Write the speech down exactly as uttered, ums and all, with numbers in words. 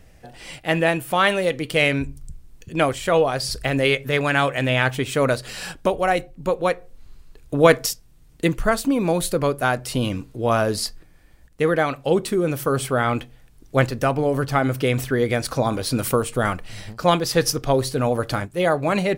And then finally it became, no, show us. And they, they went out and they actually showed us. But what I, but what, what impressed me most about that team was they were down oh two in the first round, went to double overtime of game three against Columbus in the first round. Mm-hmm. Columbus hits the post in overtime. They are one hit